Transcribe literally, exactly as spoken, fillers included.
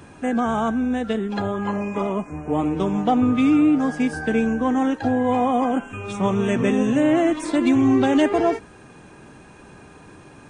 Le mamme del mondo, quando un bambino si stringono al cuore, sono le bellezze di un bene profondo.